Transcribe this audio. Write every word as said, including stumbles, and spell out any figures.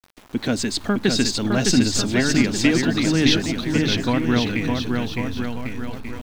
because its purpose is to lessen the severity of vehicle collision with the guardrail.